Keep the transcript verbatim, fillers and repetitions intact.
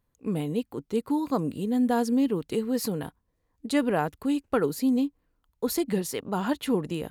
میں نے کتے کو غمگین انداز میں روتے ہوئے سنا جب رات کو ایک پڑوسی نے اسے گھر سے باہر چھوڑ دیا۔